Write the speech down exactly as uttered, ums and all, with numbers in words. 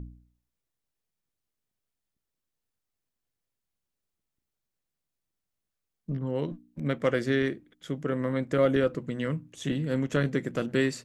No, me parece supremamente válida tu opinión. Sí, hay mucha gente que tal vez